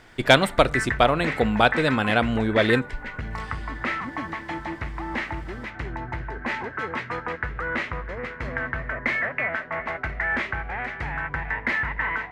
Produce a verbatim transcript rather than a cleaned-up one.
Los mexicanos participaron en combate de manera muy valiente.